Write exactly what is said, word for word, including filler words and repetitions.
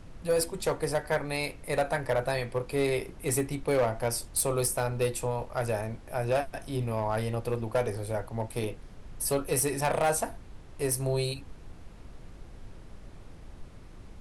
Yo he escuchado que esa carne era tan cara también porque ese tipo de vacas solo están de hecho allá en, allá y no hay en otros lugares. O sea, como que sol- ese- esa raza es muy